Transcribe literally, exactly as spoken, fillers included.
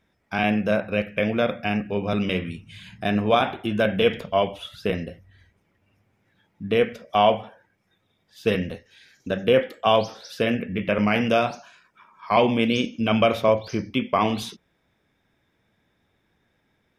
and the rectangular and oval may be. And what is the depth of sand? Depth of sand. The depth of sand determine the how many numbers of fifty pounds